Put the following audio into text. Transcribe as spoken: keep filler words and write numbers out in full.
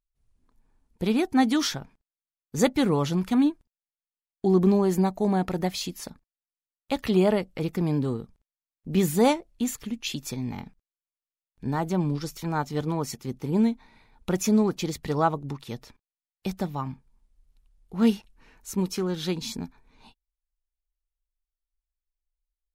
«Привет, Надюша! За пироженками?» — улыбнулась знакомая продавщица. «Эклеры рекомендую. Безе исключительное». Надя мужественно отвернулась от витрины, протянула через прилавок букет. «Это вам». «Ой!» — смутилась женщина.